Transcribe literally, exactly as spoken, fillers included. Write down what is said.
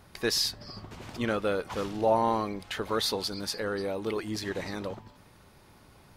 this, you know, the, the long traversals in this area a little easier to handle.